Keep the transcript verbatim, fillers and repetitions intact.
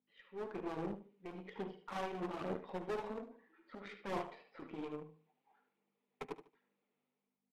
sich vorgenommen, wenigstens einmal pro Woche zum Sport zu gehen.